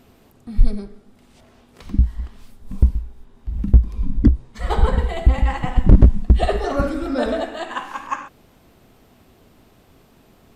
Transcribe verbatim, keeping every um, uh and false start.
Guarda che